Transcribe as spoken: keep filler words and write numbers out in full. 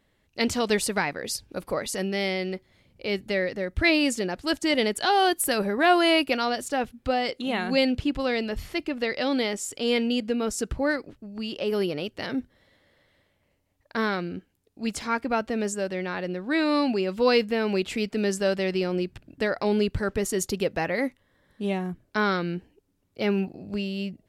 until they're survivors, of course. And then it, they're they're praised and uplifted, and it's, oh, it's so heroic and all that stuff. But yeah. when people are in the thick of their illness and need the most support, we alienate them. Um, we talk about them as though they're not in the room. We avoid them. We treat them as though they're the only their only purpose is to get better. Yeah. Um, and we